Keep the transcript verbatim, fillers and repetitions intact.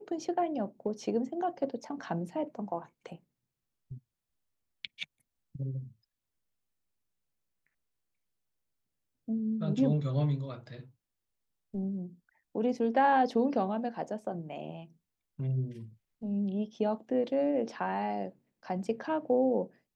뜻깊은 시간이었고 지금 생각해도 참 감사했던 것 같아. 음, 음, 난 우리, 좋은 경험인 것 같아. 음, 우리 둘 다 좋은 경험을 가졌었네. 음, 음, 이 기억들을 잘 간직하고